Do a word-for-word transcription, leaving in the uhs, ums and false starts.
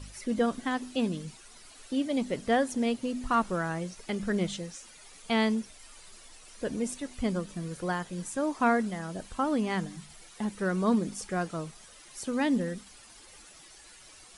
who don't have any, even if it does make me pauperized and pernicious, and—" But Mister Pendleton was laughing so hard now that Pollyanna, after a moment's struggle, surrendered.